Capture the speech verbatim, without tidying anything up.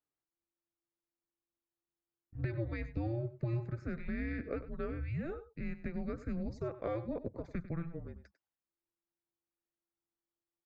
De momento puedo ofrecerle alguna bebida. Eh, tengo gaseosa, agua o café por el momento.